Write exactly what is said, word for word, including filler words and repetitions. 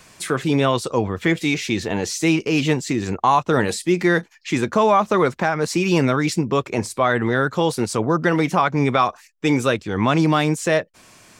For females over fifty, she's an estate agent, she's an author and a speaker. She's a co-author with Pat Mesiti in the recent book Inspired Miracles. And so we're going to be talking about things like your money mindset,